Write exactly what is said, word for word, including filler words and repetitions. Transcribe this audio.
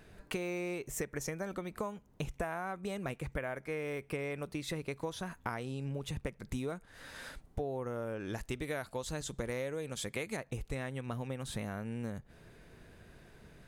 que se presenta en el Comic Con está bien. Hay que esperar qué, qué noticias y qué cosas. Hay mucha expectativa por las típicas cosas de superhéroes y no sé qué, que este año más o menos se han